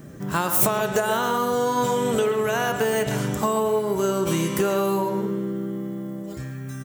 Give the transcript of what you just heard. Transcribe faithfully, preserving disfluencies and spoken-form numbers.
How far down the rabbit hole will we go?